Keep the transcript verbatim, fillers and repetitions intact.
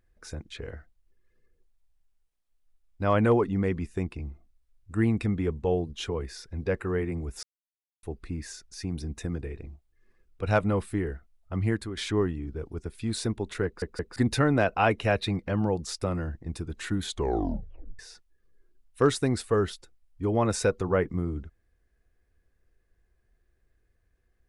accent chair. Now I know what you may be thinking. Green can be a bold choice, and decorating with full piece seems intimidating. But have no fear. I'm here to assure you that with a few simple tricks, you can turn that eye-catching emerald stunner into the true story. First things first, you'll want to set the right mood.